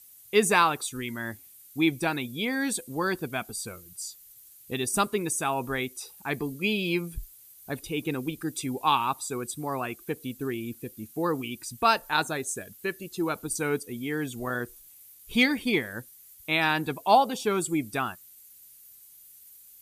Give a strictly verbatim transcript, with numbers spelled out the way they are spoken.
is Alex Reamer. We've done a year's worth of episodes. It is something to celebrate. I believe I've taken a week or two off, so it's more like fifty-three, fifty-four weeks. But as I said, fifty-two episodes, a year's worth. Here, here. And of all the shows we've done,